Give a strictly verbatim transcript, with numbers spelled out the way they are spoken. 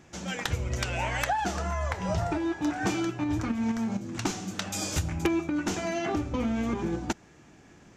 Everybody doing that, all right?